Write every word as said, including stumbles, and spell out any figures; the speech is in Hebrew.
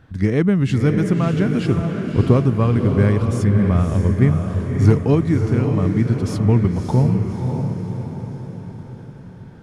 תגאה בהם, ושזה בעצם האג'נדה שלו. אותו הדבר לגבי היחסים עם הערבים, זה עוד יותר מעמיד את השמאל במקום